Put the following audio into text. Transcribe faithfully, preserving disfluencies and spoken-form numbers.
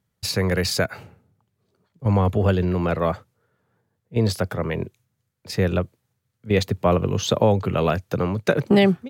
Messengerissä omaa puhelinnumeroa. Instagramin siellä viestipalvelussa on kyllä laittanut, mutta niin.